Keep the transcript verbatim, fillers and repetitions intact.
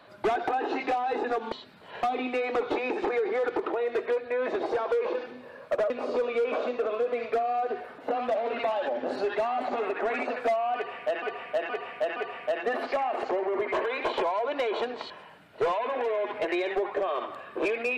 God bless you guys in the mighty name of Jesus. We are here to proclaim the good news of salvation, about reconciliation to the living God from the Holy Bible. This is the gospel of the grace of God, and, and, and, and this gospel will be preached to all the nations, to all the world, and the end will come. You need